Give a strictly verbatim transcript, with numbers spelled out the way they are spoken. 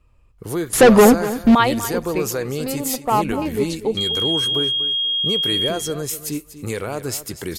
В их глазах нельзя было заметить ни любви, ни дружбы, ни привязанности, ни радости при